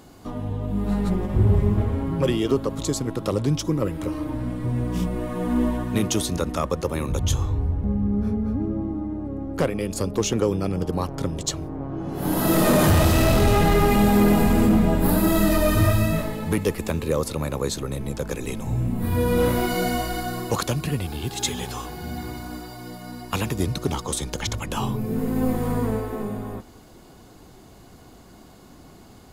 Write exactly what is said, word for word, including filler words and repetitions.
మరి ఏదో తప్పు చేసినట్టు తలదించుకున్నావేంట్రా? నేను చూసిందంతా అబద్ధమై ఉండొచ్చు, కానీ నేను సంతోషంగా ఉన్నానన్నది మాత్రం నిజం. బిడ్డకి తండ్రి అవసరమైన వయసులో నేను నీ దగ్గర లేను. ఒక తండ్రిగా నేను ఏది చేయలేదు. అలాంటిది ఎందుకు నా కోసం ఇంత కష్టపడ్డావు?